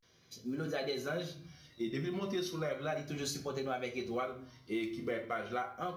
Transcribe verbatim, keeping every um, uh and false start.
Mélodie des anges. Et depuis le monter sur live là, il toujours supporté nous avec étoile et qui ben page là.